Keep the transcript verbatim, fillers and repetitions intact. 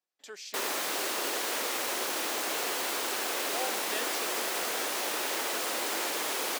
mentorship. All mental.